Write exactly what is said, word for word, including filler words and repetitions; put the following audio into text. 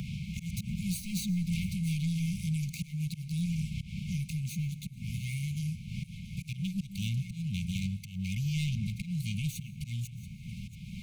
Stesso mi direte Maria en el que guardaron el conforto morada, pero al mismo tiempo, mediante María, indicados de Dios el príncipe.